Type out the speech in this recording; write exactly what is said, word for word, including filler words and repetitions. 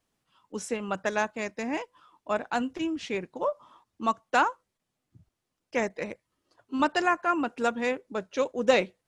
उसे मतला कहते हैं और अंतिम शेर को मक्ता कहते हैं। मतला का मतलब है बच्चों उदय।